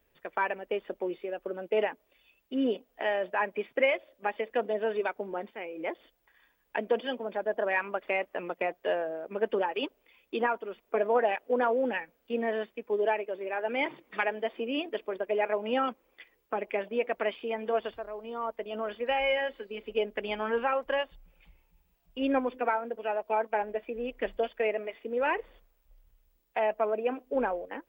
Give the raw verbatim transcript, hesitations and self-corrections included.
que fa ara mateix la policia de Formentera i els d'antistrés va ser el que més els hi va convèncer a elles. Entonces hem començat a treballar amb aquest, amb aquest, eh, amb aquest horari i nosaltres, per veure una a una quin és el tipus d'horari que els agrada més, vàrem decidir, després d'aquella reunió, perquè el dia que apareixien dos a la reunió tenien unes idees, el dia següent tenien unes altres, i no ens acabàvem de posar d'acord, vàrem decidir que els dos que eren més similars eh, parlaríem una a una.